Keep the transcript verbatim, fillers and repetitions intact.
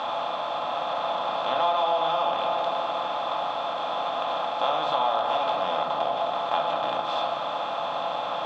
And on all knowing, those are